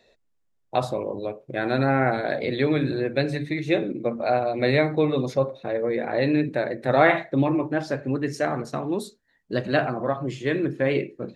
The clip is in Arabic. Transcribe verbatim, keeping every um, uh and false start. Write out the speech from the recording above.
حصل والله. يعني انا اليوم اللي بنزل فيه الجيم ببقى مليان كل نشاط وحيويه، على ان انت انت رايح تمرمط نفسك لمده ساعه ولا ساعه ونص. لكن لا، انا بروح من الجيم فايق